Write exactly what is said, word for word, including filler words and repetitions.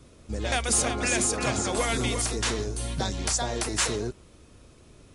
Let me say blessed up the world meets. That you style this hill.